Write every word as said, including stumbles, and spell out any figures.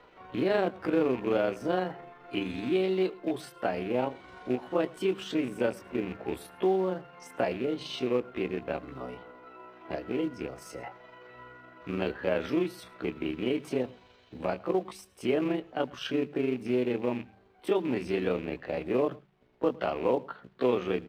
Я открыл глаза и еле устоял, ухватившись за спинку стула, стоящего передо мной. Огляделся. Нахожусь в кабинете, вокруг стены, обшитые деревом, темно-зеленый ковер, потолок тоже